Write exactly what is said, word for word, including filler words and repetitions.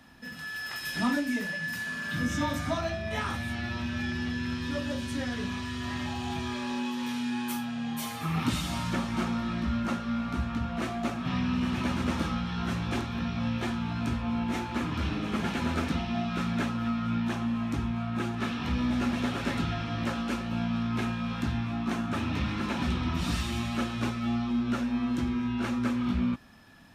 Come and get it. This song's called Enough. You're vegetarian.